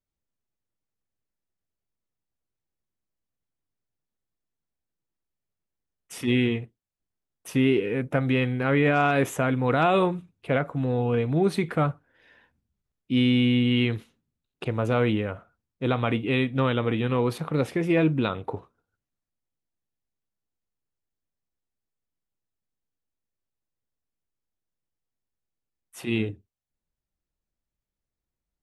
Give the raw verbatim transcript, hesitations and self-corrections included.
Sí, sí, eh, también había, estaba el morado, que era como de música, y ¿qué más había? El amarillo, eh, no, el amarillo no, ¿vos te acordás que hacía el blanco? Sí,